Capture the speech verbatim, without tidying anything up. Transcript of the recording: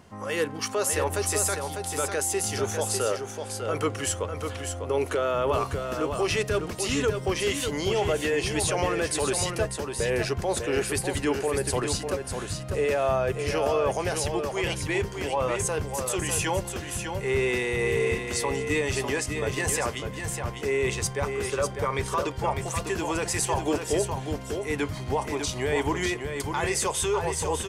Oui, elle bouge pas, c'est en fait c'est ça qui, qui va casser si je force un peu plus quoi. Un peu plus quoi. Donc euh, voilà, le projet est abouti, le projet est fini, on va bien, je vais sûrement le mettre sur le site. Ben, je pense que je fais cette vidéo pour le mettre sur le site. Et, euh, et puis je remercie beaucoup Eric B pour euh, sa petite solution et puis son idée ingénieuse qui m'a bien servi. Et j'espère que cela vous permettra de pouvoir profiter de vos accessoires GoPro et de pouvoir continuer à évoluer. Allez, sur ce, on se retrouve.